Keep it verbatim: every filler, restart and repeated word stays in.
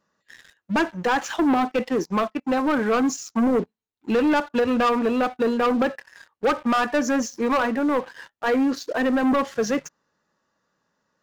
But that's how market is. Market never runs smooth. Little up, little down, little up, little down. But what matters is, you know, I don't know. I used, I remember physics